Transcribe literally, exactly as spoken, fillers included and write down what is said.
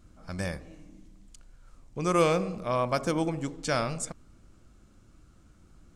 아멘. 오늘은 어, 마태복음 육 장